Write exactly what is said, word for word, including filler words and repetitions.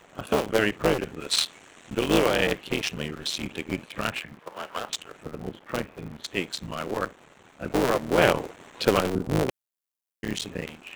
I felt very proud of this, and although I occasionally received a good thrashing from my master for the most trifling mistakes in my work, I bore up well till I was more than years of age.